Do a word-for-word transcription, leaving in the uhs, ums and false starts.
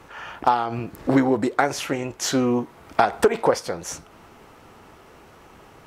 um, we will be answering two, uh, three questions.